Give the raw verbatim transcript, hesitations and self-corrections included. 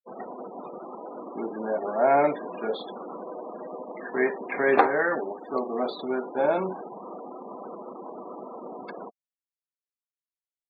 Moving that around, just create the tray there. We'll fill the rest of it then.